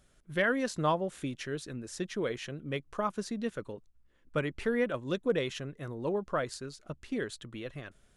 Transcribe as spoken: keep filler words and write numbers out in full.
Various novel features in this situation make prophecy difficult, but a period of liquidation and lower prices appears to be at hand.